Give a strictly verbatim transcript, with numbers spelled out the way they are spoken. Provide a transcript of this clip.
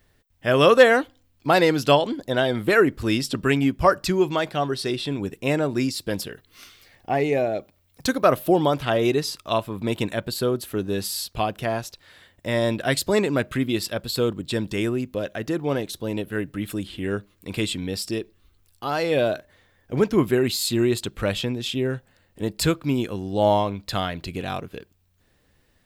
Hello there, my name is Dalton, and I am very pleased to bring you part two of my conversation with Anna Lee Spencer. I uh, took about a four-month hiatus off of making episodes for this podcast, and I explained it in my previous episode with Jim Daly, but I did want to explain it very briefly here in case you missed it. I, uh, I went through a very serious depression this year, and it took me a long time to get out of it.